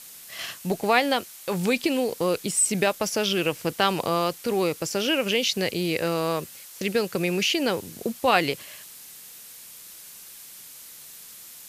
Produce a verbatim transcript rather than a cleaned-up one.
буквально выкинул из себя пассажиров. Там трое пассажиров, женщина и с ребенком и мужчина, упали.